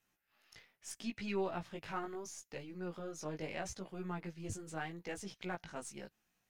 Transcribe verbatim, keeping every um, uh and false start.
Scipio Africanus der Jüngere soll der erste Römer gewesen sein, der sich glatt rasiert.